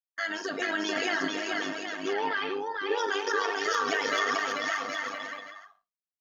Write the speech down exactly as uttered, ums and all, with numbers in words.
อ่านหนังสือพิมพ์วันนี้ยังรู้ไหมรู้ไหมรู้ไหมข่าวใหญ่ไปใหญ่ไปใหญ่ไป